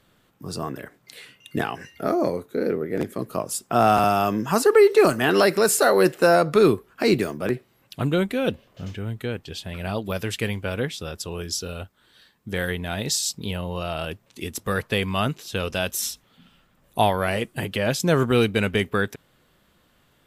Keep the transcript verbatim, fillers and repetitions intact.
was on there. Now, oh, good. We're getting phone calls. Um, how's everybody doing, man? Like, let's start with uh, Boo. How you doing, buddy? I'm doing good. I'm doing good. Just hanging out. Weather's getting better, so that's always uh, very nice. You know, uh, it's birthday month, so that's all right, I guess. Never really been a big birthday